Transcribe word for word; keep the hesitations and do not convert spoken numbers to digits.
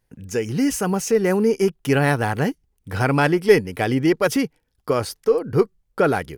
जहिले समस्या ल्याउने एक किरयादारलाई घर मालिकले निकालिदिएपछि कस्तो ढुक्क लाग्यो।